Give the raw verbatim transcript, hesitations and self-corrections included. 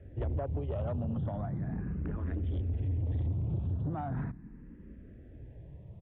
飲多杯嘢咯，冇乜所謂嘅，比較緊要。咁啊〜